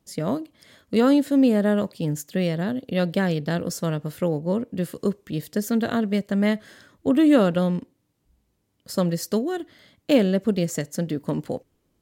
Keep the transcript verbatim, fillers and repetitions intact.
jag. Och jag informerar och instruerar. Jag guidar och svarar på frågor. Du får uppgifter som du arbetar med. Och du gör dem som det står eller på det sätt som du kom på.